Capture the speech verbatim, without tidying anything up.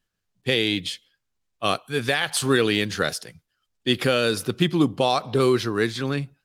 page, uh, that's really interesting because the people who bought Doge originally